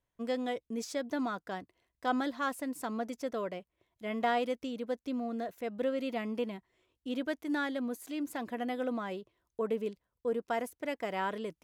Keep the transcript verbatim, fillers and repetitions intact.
അംഗങ്ങൾ നിശ്ശബ്ദമാക്കാൻ കമൽ ഹാസൻ സമ്മതിച്ചതോടെ രണ്ടായിരത്തിഇരുപത്തിമൂന്ന് ഫെബ്രുവരി രണ്ടിന് ഇരുപത്തിനാല് മുസ്ലിം സംഘടനകളുമായി ഒടുവിൽ ഒരു പരസ്പര കരാറിലെത്തി.